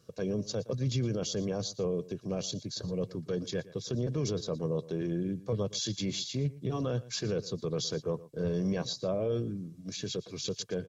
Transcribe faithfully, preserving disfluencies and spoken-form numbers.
latające odwiedziły nasze miasto. Tych maszyn, tych samolotów będzie, to są nieduże samoloty, ponad trzydzieści i one przylecą do naszego miasta. Myślę, że troszeczkę